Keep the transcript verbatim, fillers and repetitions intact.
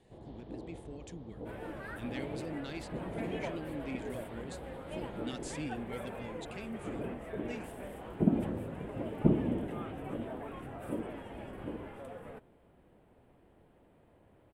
the whip as before to work, and there was a nice confusion among these robbers, for, not seeing where the blows came from, they...